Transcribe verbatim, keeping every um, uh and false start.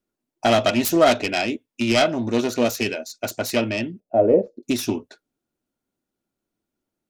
A la península de Kenai hi ha nombroses glaceres, especialment a l'est i sud.